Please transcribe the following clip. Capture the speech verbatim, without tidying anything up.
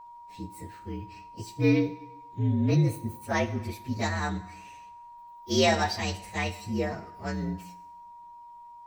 Viel zu früh. Ich will mindestens zwei gute Spieler haben. Eher wahrscheinlich drei, vier und